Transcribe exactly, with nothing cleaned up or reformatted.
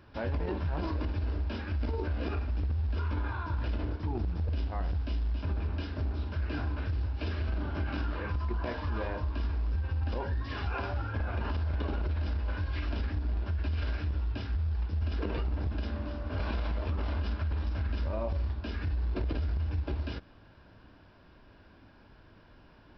Spider-Man? Awesome. Boom. Alright. Let's get back to that. Oh. Oh.